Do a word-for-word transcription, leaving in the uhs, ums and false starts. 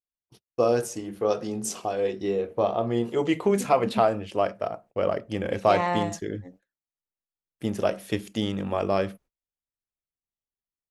thirty throughout the entire year. But I mean, it would be cool to have a challenge like that, where like, you know, if I'd been Yeah. to been to like fifteen in my life,